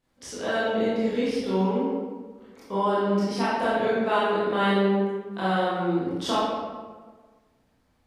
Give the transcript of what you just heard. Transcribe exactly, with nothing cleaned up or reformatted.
ähm, in die Richtung. Und ich habe dann irgendwann meinen, ähm, Job